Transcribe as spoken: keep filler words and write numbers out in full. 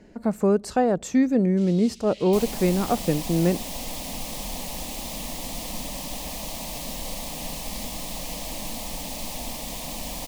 Danmark har fået treogtyve nye ministre, otte kvinder og femten mænd.